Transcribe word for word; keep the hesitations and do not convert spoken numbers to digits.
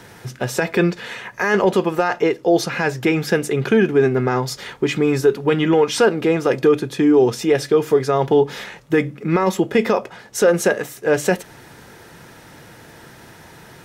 a second, and on top of that it also has GameSense included within the mouse, which means that when you launch certain games like Dota two or C S G O for example, the mouse will pick up certain set, uh, set